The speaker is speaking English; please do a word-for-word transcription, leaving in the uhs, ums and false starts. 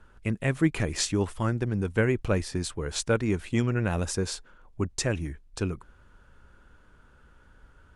In every case, you'll find them in the very places where a study of human analysis would tell you to look.